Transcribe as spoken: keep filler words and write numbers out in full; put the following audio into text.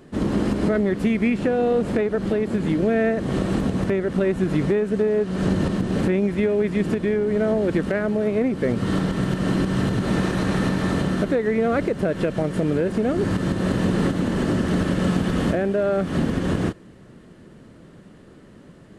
From your T V shows, favorite places you went, favorite places you visited, things you always used to do, you know, with your family, anything. I figure, you know, I could touch up on some of this, you know? And, uh...